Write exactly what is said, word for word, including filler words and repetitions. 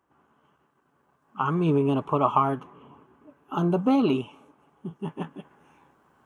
I'm even gonna put a heart on the belly.